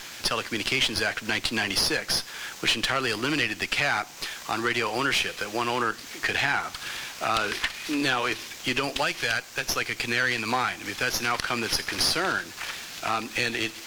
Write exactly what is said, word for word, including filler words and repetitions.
Telecommunications Act of nineteen ninety-six, which entirely eliminated the cap on radio ownership that one owner could have. Uh, now, if you don't like that, that's like a canary in the mine. I mean, if that's an outcome that's a concern, um, and it